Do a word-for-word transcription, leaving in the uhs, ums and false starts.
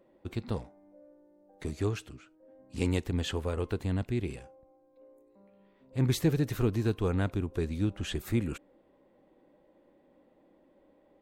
τοκετό και ο γιος τους γεννιέται με σοβαρότατη αναπηρία. Εμπιστεύεται τη φροντίδα του ανάπηρου παιδιού του σε φίλους